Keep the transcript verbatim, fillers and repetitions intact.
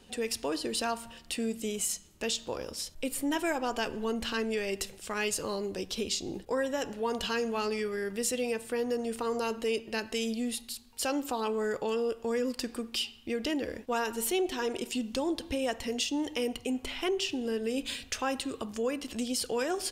to expose yourself to these fish boils. It's never about that one time you ate fries on vacation, or that one time while you were visiting a friend and you found out they, that they used sunflower oil, oil to cook your dinner. While at the same time, if you don't pay attention and intentionally try to avoid these oils,